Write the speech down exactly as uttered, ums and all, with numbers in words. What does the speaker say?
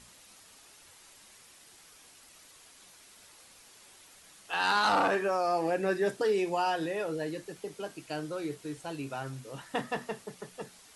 Ah, no, bueno, yo estoy igual, ¿eh? O sea, yo te estoy platicando y estoy salivando.